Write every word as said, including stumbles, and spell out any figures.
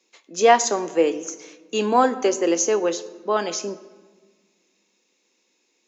Ja són vells i moltes de les seves bones intencions